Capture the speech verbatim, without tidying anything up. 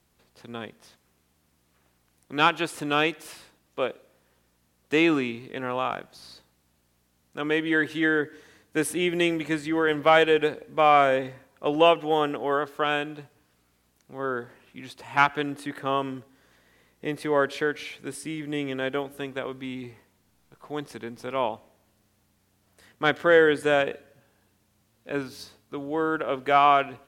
tonight. Not just tonight, but daily in our lives. Now maybe you're here this evening because you were invited by a loved one or a friend, or you just happened to come into our church this evening, and I don't think that would be a coincidence at all. My prayer is that as the Word of God